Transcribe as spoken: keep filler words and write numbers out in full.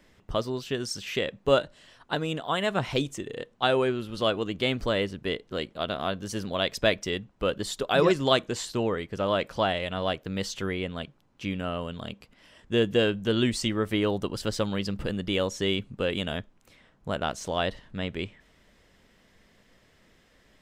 puzzle shit, this is shit. But I mean, I never hated it. I always was like, well, the gameplay is a bit like I don't. I, this isn't what I expected. But the sto- I always yeah. like the story because I like Clay and I like the mystery and like Juno and like the the the Lucy reveal that was for some reason put in the D L C. But you know, let that slide maybe.